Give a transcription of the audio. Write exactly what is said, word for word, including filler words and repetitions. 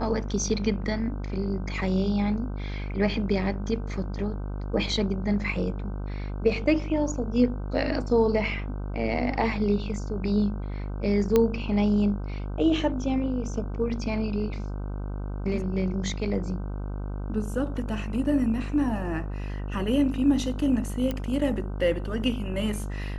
أوقات كتير جدًا في الحياة يعني، الواحد بيعدّي بفترات وِحشة جدًا في حياته، بيحتاج فيها صديق آه، صالح، آآ أهل يحسّوا بيه، آآ زوج حنيّن، أي حد يعمل support يعني للف لل للمشكلة دي. بالضبط، تحديدًا إن إحنا حاليًا في مشاكل نفسية كتيرة بت بتواجه الناس،